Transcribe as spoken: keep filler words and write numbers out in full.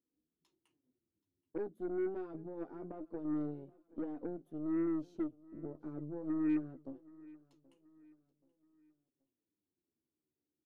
Otu n'ime abụọ agbakọnyere ya otu n'ime isii bụ abụọ n'ime atọ.